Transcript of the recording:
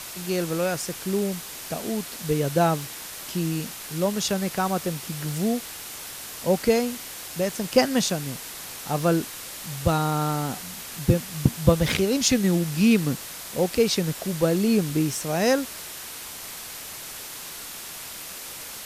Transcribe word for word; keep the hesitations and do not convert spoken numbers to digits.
עגל ולא יעשה כלום, טעות בידיו, כי לא משנה כמה אתם תגבו, אוקיי? בעצם כן משנה, אבל ב, ב, במחירים שנהוגים, אוקיי, שמקובלים בישראל,